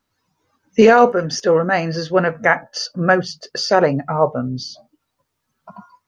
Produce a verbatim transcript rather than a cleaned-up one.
The album still remains as one of Gackt's most selling albums.